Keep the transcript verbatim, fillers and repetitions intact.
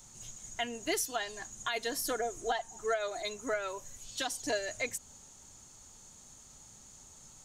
And this one, I just sort of let grow and grow just to ex